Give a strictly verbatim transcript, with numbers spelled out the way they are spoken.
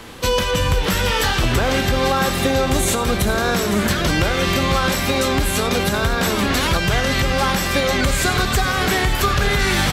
American life in the summertime, American life in the summertime, American life in the summertime, it's for me.